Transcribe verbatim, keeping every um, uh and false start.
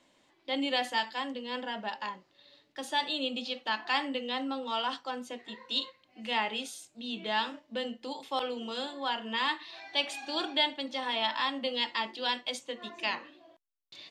dan dirasakan dengan rabaan. Kesan ini diciptakan dengan mengolah konsep titik, garis, bidang, bentuk, volume, warna, tekstur, dan pencahayaan dengan acuan estetika.